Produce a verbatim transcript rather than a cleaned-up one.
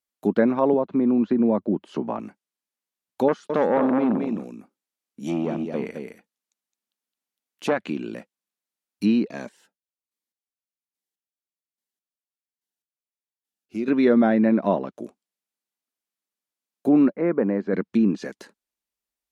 kuten haluat minun sinua kutsuvan. Kosto on minun, J M P. Jackille, I F. Hirviömäinen alku. Kun Ebenezer Pinset